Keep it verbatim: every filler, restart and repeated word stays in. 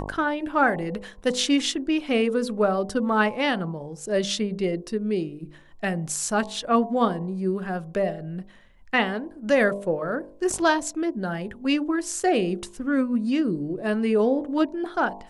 kind-hearted that she should behave as well to my animals as she did to me, and such a one you have been. And, therefore, this last midnight we were saved through you, and the old wooden hut